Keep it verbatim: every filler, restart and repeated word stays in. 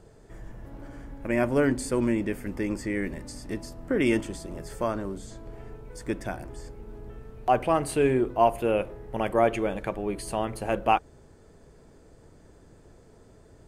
I mean, I've learned so many different things here, and it's it's pretty interesting. It's fun. It was it's good times. I plan to, after when I graduate in a couple of weeks' time, to head back